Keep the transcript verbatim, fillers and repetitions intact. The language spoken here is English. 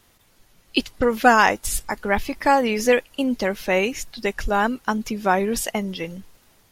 It provides a graphical user interface to the Clam antivirus engine.